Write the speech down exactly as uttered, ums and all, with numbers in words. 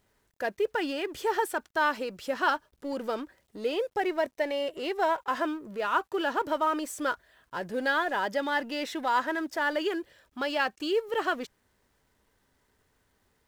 कतिपयेभ्यः सप्ताहेभ्यः पूर्वं लेन्परिवर्तने एव अहं व्याकुलः भवामि स्म, अधुना राजमार्गेषु वाहनं चालयन् मया तीव्रः विष